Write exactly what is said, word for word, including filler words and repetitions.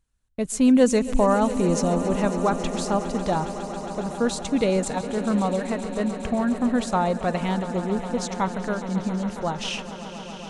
It seemed as if poor Althesa would have wept herself to death for the first two days after her mother had been torn from her side by the hand of the ruthless trafficker in human flesh.